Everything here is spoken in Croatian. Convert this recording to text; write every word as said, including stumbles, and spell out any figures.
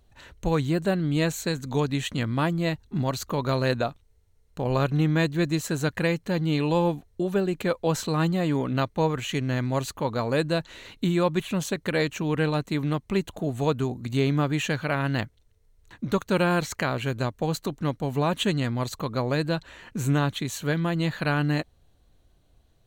po jedan mjesec godišnje manje morskoga leda. Polarni medvjedi se za kretanje i lov uvelike oslanjaju na površine morskoga leda i obično se kreću u relativno plitku vodu gdje ima više hrane. doktor Ars kaže da postupno povlačenje morskoga leda znači sve manje hrane.